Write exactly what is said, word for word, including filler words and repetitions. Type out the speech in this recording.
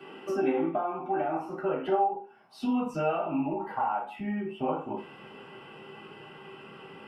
斯联邦布良斯克州苏泽姆卡区所属。